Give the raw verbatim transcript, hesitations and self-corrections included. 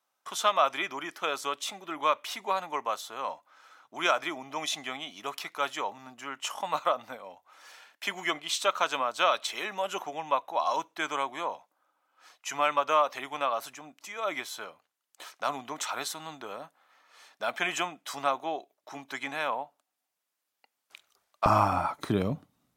초삼 아들이 놀이터에서 친구들과 피구하는 걸 봤어요. 우리 아들이 운동신경이 이렇게까지 없는 줄 처음 알았네요. 피구 경기 시작하자마자 제일 먼저 공을 맞고 아웃되더라고요. 주말마다 데리고 나가서 좀 뛰어야겠어요. 난 운동 잘했었는데. 남편이 좀 둔하고 굼뜨긴 해요. 아, 그래요?